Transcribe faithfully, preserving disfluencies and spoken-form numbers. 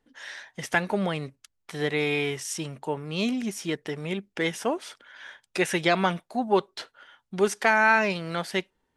Están como entre cinco mil y siete mil pesos que se llaman Cubot. Busca en no sé